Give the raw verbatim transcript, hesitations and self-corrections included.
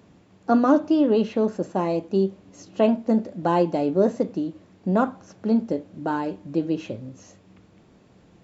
A multiracial society strengthened by diversity, not splintered by divisions.